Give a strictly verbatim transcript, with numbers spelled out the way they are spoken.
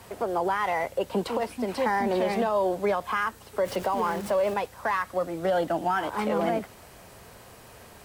from the ladder, it can twist and turn, and, and there's no real path for it to go yeah. on, so it might crack where we really don't want it to. I know, and,